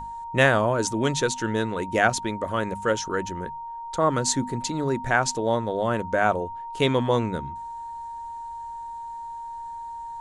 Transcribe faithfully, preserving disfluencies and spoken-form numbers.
Now, as the Winchester men lay gasping behind the fresh regiment, Thomas, who continually passed along the line of battle, came among them.